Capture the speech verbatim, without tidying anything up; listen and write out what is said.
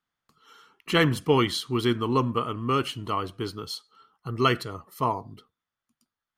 James Boyce was in the lumber and merchandise business, and later farmed.